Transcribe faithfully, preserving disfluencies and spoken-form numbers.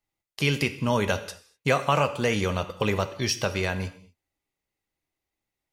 Kiltit noidat ja arat leijonat olivat ystäviäni.